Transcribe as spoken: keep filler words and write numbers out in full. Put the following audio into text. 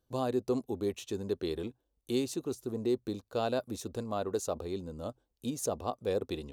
ഭാര്യത്വം ഉപേക്ഷിച്ചതിന്റെ പേരിൽ യേശുക്രിസ്തുവിന്റെ പിൽക്കാല വിശുദ്ധന്മാരുടെ സഭയിൽ നിന്ന് ഈ സഭ വേർപിരിഞ്ഞു.